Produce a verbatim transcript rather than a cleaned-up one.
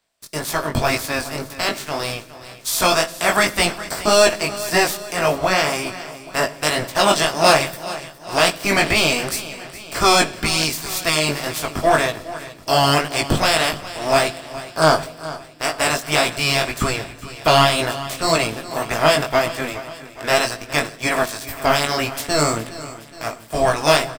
in certain places intentionally so that everything could exist in a way that, that intelligent life, like human beings, could be sustained and supported on a planet like Earth. That, that is the idea between fine-tuning, or behind the fine-tuning, and that is that the universe is finely tuned uh, for life.